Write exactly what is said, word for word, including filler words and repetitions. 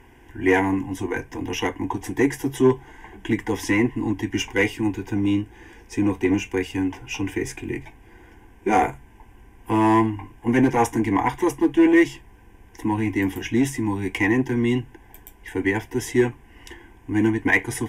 lernen und so weiter. Und da schreibt man kurz einen Text dazu, klickt auf Senden und die Besprechung und der Termin sind auch dementsprechend schon festgelegt. Ja, ähm, und wenn du das dann gemacht hast natürlich, jetzt mache ich in dem Fall Schließ, ich mache keinen Termin, ich verwerfe das hier. Und wenn du mit Microsoft